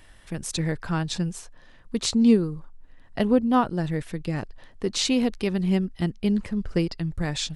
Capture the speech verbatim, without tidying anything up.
reference to her conscience, which knew and would not let her forget that she had given him an incomplete impression.